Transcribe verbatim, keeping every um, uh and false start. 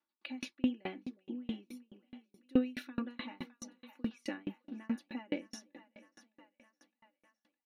Cell bilen, wŷd, dwy ffawla het, phwysau, nant perys.